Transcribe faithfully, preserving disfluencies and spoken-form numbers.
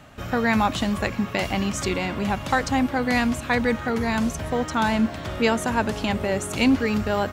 Program options that can fit any student. We have part-time programs, hybrid programs, full-time. We also have a campus in Greenville